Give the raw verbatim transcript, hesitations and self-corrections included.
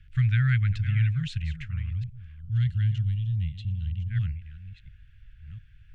From there I went to the University of Toronto, where I graduated in eighteen ninety-one.